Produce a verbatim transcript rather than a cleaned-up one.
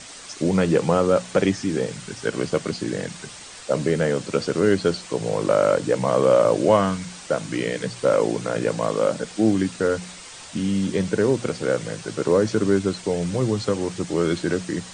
una llamada Presidente, cerveza Presidente. También hay otras cervezas como la llamada One, también está una llamada República y entre otras realmente, pero hay cervezas con muy buen sabor, se puede decir aquí,